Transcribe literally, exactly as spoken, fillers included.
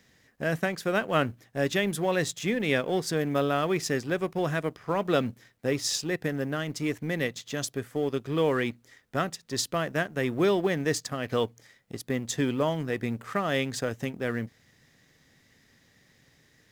Uh, thanks for that one. Uh, James Wallace Junior, also in Malawi, says Liverpool have a problem. They slip in the ninetieth minute just before the glory. But despite that, they will win this title. It's been too long. They've been crying, so I think they're in